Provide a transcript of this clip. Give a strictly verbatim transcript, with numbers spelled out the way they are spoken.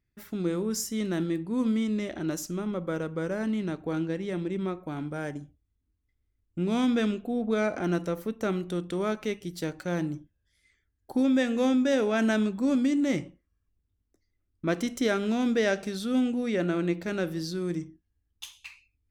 mweusi na miguu minne anasimama barabarani na kuangalia mlima kwa mbali. Ng'ombe mkubwa anatafuta mtoto wake kichakani. Kumbe ng'ombe wana miguu minne. Matiti ya ng'ombe ya kizungu yanaonekana vizuri.